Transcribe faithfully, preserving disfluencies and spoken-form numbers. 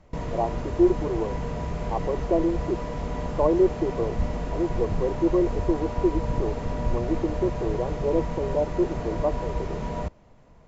राजकूड पूर्व आपत्कालीन किट toilet paper आनी जब्बरकेबल अश्यो वस्तू विकच्यो म्हणजे तुमच्या सोयऱ्यान गरज पडल्यार त्यो उखलपाक मेळटल्यो.